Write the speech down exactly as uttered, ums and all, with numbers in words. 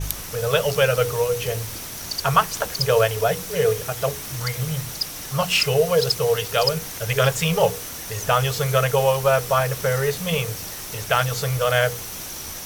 with a little bit of a grudge, and a match that can go anyway, really. I don't really, I'm not sure where the story's going. Are they going to team up? Is Danielson going to go over by nefarious means? Is Danielson going to